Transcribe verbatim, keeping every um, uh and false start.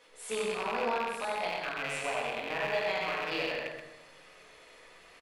Seeing only one sled that come this way, none of the men were here.